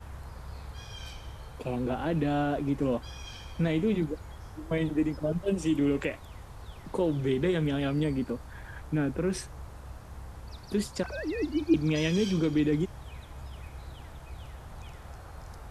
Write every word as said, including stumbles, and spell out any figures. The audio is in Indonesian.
kayak nggak ada gitu loh. Nah itu juga main jadi konten sih dulu, kayak kok beda ya mie ayamnya gitu. Nah terus terus cara mie ayamnya juga beda gitu.